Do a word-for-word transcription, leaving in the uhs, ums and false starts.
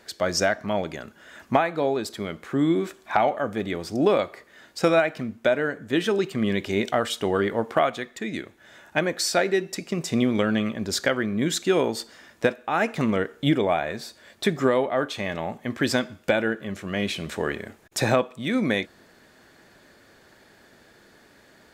by Zach Mulligan. My goal is to improve how our videos look so that I can better visually communicate our story or project to you. I'm excited to continue learning and discovering new skills that I can utilize to grow our channel and present better information for you to help you make